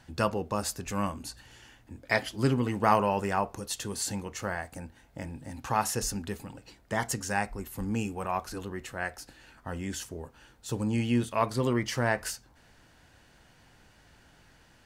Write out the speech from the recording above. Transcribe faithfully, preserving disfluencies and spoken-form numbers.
double bust the drums, and actually literally route all the outputs to a single track and, and, and process them differently. That's exactly, for me, what auxiliary tracks are used for. So when you use auxiliary tracks